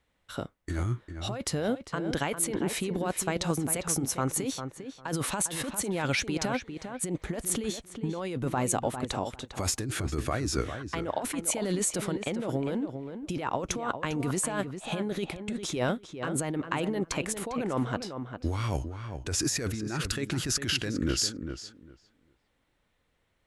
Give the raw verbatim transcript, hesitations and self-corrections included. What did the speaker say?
Ja, ja. Heute, am dreizehnten Februar zweitausendsechsundzwanzig, also fast vierzehn Jahre später, sind plötzlich neue Beweise aufgetaucht. Was denn für Beweise? Eine offizielle Liste von Änderungen, die der Autor, ein gewisser Henrik Dükier, an seinem eigenen Text vorgenommen hat. Wow, das ist ja wie ein nachträgliches Geständnis.